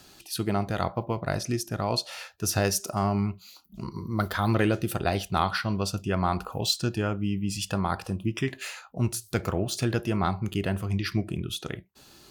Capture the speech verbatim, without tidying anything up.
die sogenannte Rapaport-Preisliste raus. Das heißt, ähm, man kann relativ leicht nachschauen, was ein Diamant kostet, ja, wie, wie sich der Markt entwickelt. Und der Großteil der Diamanten geht einfach in die Schmuckindustrie.